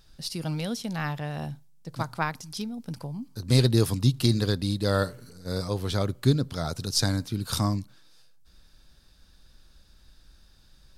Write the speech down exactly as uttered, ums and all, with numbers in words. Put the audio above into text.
stuur een mailtje naar uh, de kwaakkwaak punt gmail punt com. Het merendeel van die kinderen die daarover uh, over zouden kunnen praten, dat zijn natuurlijk gewoon